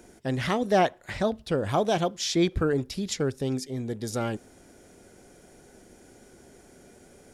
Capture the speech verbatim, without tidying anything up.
and how that helped her, how that helped shape her and teach her things in the design.